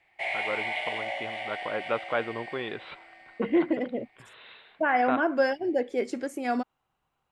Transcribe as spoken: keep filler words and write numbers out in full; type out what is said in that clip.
Agora a gente falou em termos da quais, das quais eu não conheço. Tá, é Tá. uma banda que, tipo assim, é uma